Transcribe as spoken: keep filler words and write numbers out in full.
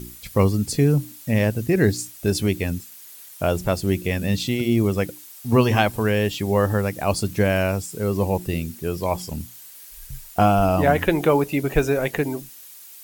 Frozen two at the theaters this weekend, uh, this past weekend, and she was like really hyped for it. She wore her like Elsa dress. It was a whole thing. It was awesome. Um, yeah, I couldn't go with you because I couldn't